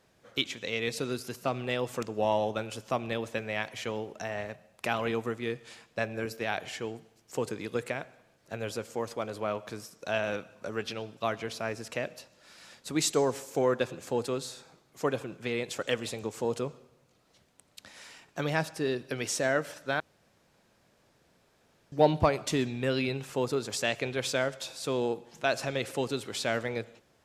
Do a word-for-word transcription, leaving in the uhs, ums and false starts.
each of the areas. So there's the thumbnail for the wall, then there's a thumbnail within the actual uh, gallery overview, then there's the actual photo that you look at, and there's a fourth one as well, because uh, original larger size is kept. So we store four different photos, four different variants for every single photo. And we have to, and we serve that. one point two million photos a second are served. So that's how many photos we're serving